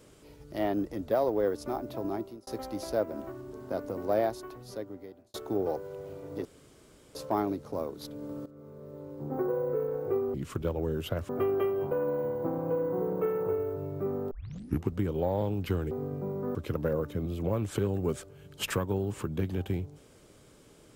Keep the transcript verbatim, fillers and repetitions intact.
And in Delaware, it's not until nineteen sixty-seven that the last segregated school is finally closed. For Delaware's Africa, it would be a long journey for African Americans, one filled with struggle for dignity,